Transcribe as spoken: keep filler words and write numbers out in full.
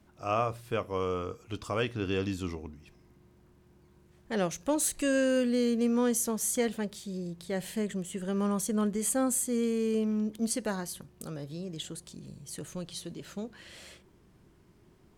à faire euh, le travail qu'elle réalise aujourd'hui? Alors, je pense que l'élément essentiel, enfin, qui, qui a fait que je me suis vraiment lancée dans le dessin, c'est une séparation dans ma vie, des choses qui se font et qui se défont.